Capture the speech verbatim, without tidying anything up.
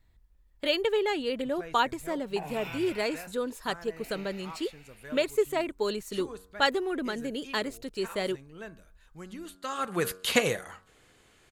రెండువేల ఏడులో పాఠశాల విద్యార్థి రైస్ జోన్స్ హత్యకు సంబంధించి మెర్సీసైడ్ పోలీసులు పదమూడు మందిని అరెస్టు చేశారు.